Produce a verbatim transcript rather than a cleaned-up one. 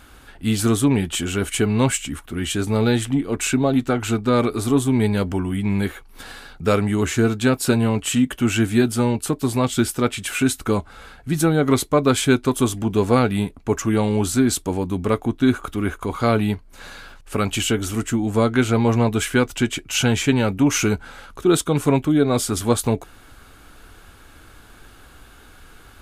i zrozumieć, że w ciemności, w której się znaleźli, otrzymali także dar zrozumienia bólu innych. Dar miłosierdzia cenią ci, którzy wiedzą, co to znaczy stracić wszystko, widzą, jak rozpada się to, co zbudowali, poczują łzy z powodu braku tych, których kochali. Franciszek zwrócił uwagę, że można doświadczyć trzęsienia duszy, które skonfrontuje nas z własną